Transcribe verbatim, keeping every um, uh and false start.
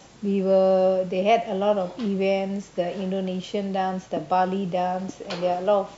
we were they had a lot of events the Indonesian dance the Bali dance and there are a lot of